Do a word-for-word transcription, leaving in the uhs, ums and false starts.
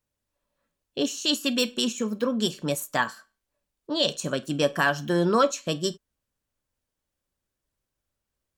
Ищи себе пищу в других местах. Нечего тебе каждую ночь ходить